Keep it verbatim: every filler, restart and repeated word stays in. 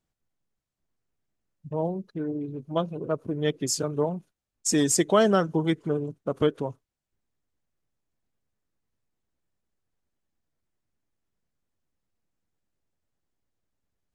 Donc, euh, je commence avec la première question. Donc, c'est, c'est quoi un algorithme d'après toi?